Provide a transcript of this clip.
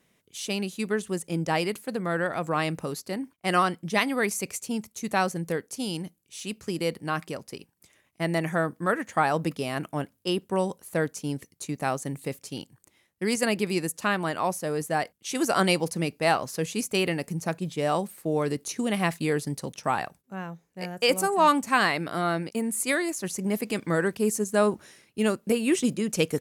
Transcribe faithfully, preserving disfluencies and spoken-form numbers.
Shayna Hubers was indicted for the murder of Ryan Poston, and on January sixteenth, two thousand thirteen, she pleaded not guilty. And then her murder trial began on April thirteenth, two thousand fifteen. The reason I give you this timeline also is that she was unable to make bail, so she stayed in a Kentucky jail for the two and a half years until trial. Wow. Yeah, that's it's a long, a long time. time. Um, in serious or significant murder cases, though, you know, they usually do take a